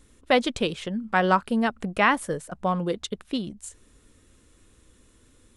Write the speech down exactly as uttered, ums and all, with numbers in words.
vegetation by locking up the gases upon which it feeds.